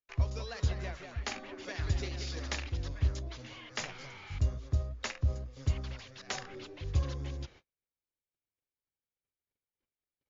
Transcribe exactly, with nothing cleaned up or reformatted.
of the legendary foundation.